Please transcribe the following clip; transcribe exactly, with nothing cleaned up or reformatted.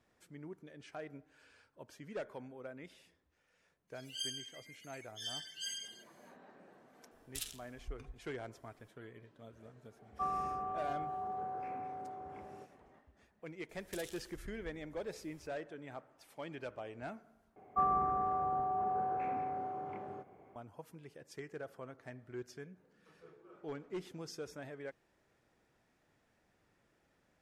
Minuten entscheiden, ob sie wiederkommen oder nicht, dann bin ich aus dem Schneider. Ne? Nicht meine Schuld. Entschuldige, Hans-Martin, Entschuldige, Edith. Ähm, und ihr kennt vielleicht das Gefühl, wenn ihr im Gottesdienst seid und ihr habt Freunde dabei, ne? Man hoffentlich erzählt ihr da vorne keinen Blödsinn. Und ich muss das nachher wieder